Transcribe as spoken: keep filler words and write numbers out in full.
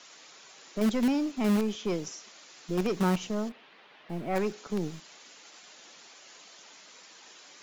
Benjamin Henry Sheares, David Marshall, and Eric Khoo.